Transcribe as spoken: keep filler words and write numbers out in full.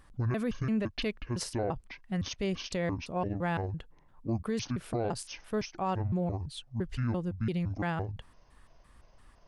when everything that ticked had stopped, and space stairs all around, where Grizzly Frost's first autumn morns repeal the beating ground.